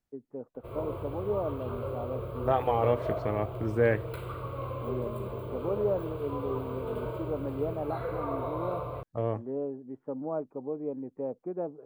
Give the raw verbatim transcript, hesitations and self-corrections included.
ت- تختار الكابوريا ولا ما تعرفش؟ لا ما اعرفش بصراحة ازاي. هي الكابوريا اللي اللي بتبقى مليانه لحمه من جوه، اه. اللي هي بيسموها الكابوريا النتاب كده.